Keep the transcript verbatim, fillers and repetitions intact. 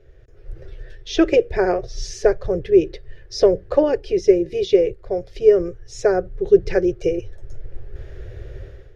Choqué par sa conduite, son co-accusé Vijay confirme sa brutalité.